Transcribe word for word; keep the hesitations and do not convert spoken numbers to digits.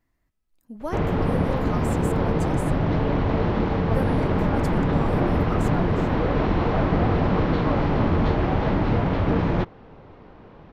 What really causes autism? The link between E M F exposure